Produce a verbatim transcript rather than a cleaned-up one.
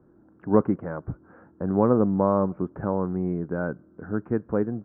rookie camp, and one of the moms was telling me that her kid played in